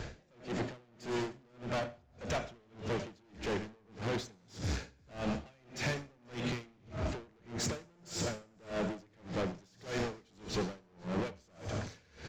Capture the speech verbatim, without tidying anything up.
Thank you for coming to learn about adaptable linguistics. J P Morgan for hosting us. Um, I intend on making forward-looking statements, and uh, these are covered by the disclaimer, which is also available on our website.